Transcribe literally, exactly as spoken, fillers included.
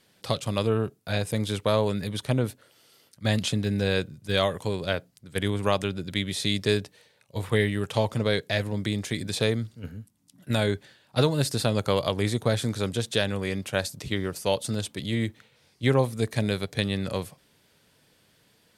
touch on other uh, things as well. And it was kind of mentioned in the, the article, uh, the videos rather, that the B B C did, of where you were talking about everyone being treated the same. Mm-hmm. Now, I don't want this to sound like a, a lazy question, because I'm just generally interested to hear your thoughts on this, but you, you're of the kind of opinion of